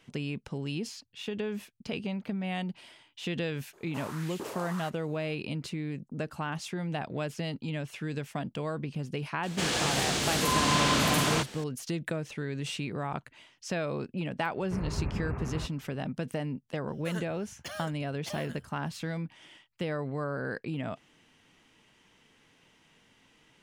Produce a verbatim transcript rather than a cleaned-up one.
The police should have taken command, should have, you know, looked for another way into the classroom that wasn't, you know, through the front door, because they had been shot at by the gunman and those bullets did go through the sheetrock. So, you know, that wasn't a secure position for them. But then there were windows on the other side of the classroom. There were, you know,